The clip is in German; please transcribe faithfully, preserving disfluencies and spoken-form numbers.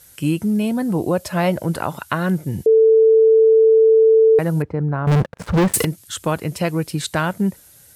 gegennehmen, beurteilen und auch ahnden. Mit dem Namen Swiss Sport Integrity starten